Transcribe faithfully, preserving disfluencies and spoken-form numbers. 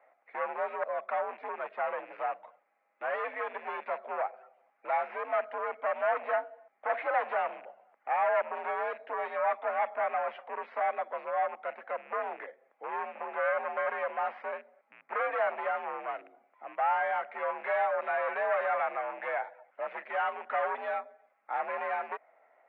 kiongozi wa kaunti una challenge zako. Na hivyo ndivyo itakuwa. Lazima tuwe pamoja kwa kila jambo. Hawa wabunge wetu wenye wako hapa na washukuru sana kwa sababu katika bunge, huyu mbunge wenu Mary Emase, brilliant young woman, ambaye akiongea unaelewa yala anaongea. Rafiki yangu Kaunya ameniambia